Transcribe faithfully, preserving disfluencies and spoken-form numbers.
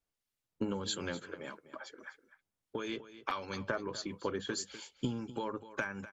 no es una enfermedad ocupacional. Puede aumentarlo, sí, por eso es importante